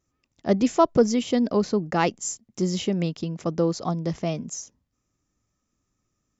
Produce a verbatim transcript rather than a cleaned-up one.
A default position also guides decision making for those on the fence.